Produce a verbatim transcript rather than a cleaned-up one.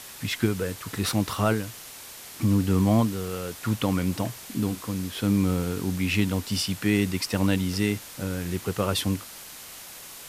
puisque bah, toutes les centrales nous demandent euh, tout en même temps. Donc nous sommes euh, obligés d'anticiper et d'externaliser euh, les préparations de